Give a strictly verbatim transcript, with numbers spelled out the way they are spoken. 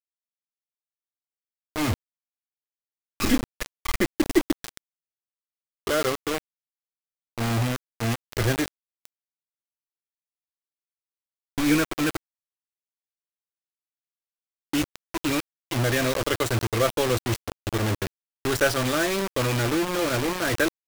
Claro. Y una y Mariano, otra cosa, en tu trabajo los seguramente tú estás online con un alumno, una alumna y tal,